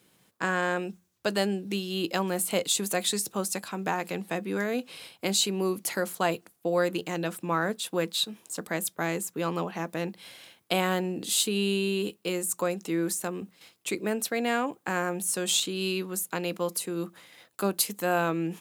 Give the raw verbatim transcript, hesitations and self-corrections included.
Um, but then the illness hit. She was actually supposed to come back in February, and she moved her flight for the end of March, which, surprise, surprise, we all know what happened. And she is going through some treatments right now. Um, so she was unable to go to the um,